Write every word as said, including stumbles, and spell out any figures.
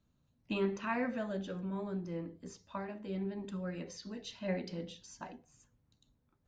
The entire village of Mollendon is part of the Inventory of Swiss Heritage Sites.